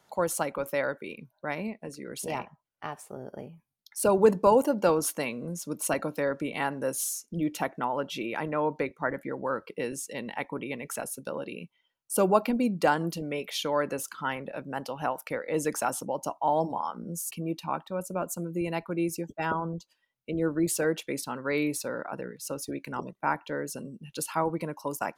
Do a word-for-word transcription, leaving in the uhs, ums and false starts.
course, psychotherapy, right? As you were saying. Yeah, absolutely. So with both of those things, with psychotherapy and this new technology, I know a big part of your work is in equity and accessibility. So what can be done to make sure this kind of mental health care is accessible to all moms? Can you talk to us about some of the inequities you've found in your research based on race or other socioeconomic factors, and just how are we going to close that